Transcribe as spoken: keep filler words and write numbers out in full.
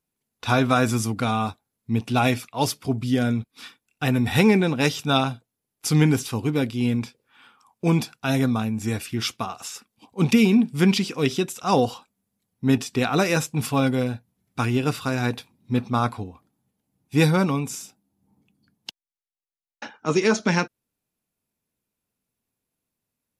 teilweise sogar mit Live ausprobieren, einem hängenden Rechner, zumindest vorübergehend, und allgemein sehr viel Spaß. Und den wünsche ich euch jetzt auch mit der allerersten Folge Barrierefreiheit mit Marco. Wir hören uns. Also erstmal herzlich